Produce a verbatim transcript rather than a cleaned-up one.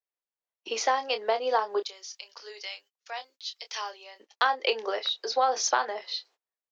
He sang in many languages including French, Italian, and English, as well as Spanish.